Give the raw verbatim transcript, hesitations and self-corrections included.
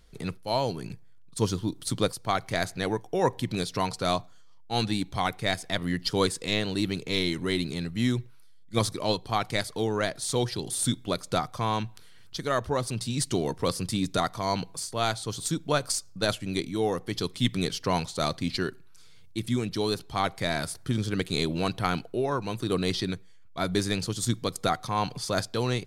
in following the Social Suplex Podcast Network or Keeping It Strong Style on the podcast app of your choice and leaving a rating and review. You can also get all the podcasts over at social suplex dot com. Check out our Pro Wrestling Tees store, pro wrestling tees dot com slash social suplex. That's where you can get your official Keeping It Strong Style t-shirt. If you enjoy this podcast, please consider making a one-time or monthly donation by visiting social suplex dot com slash donate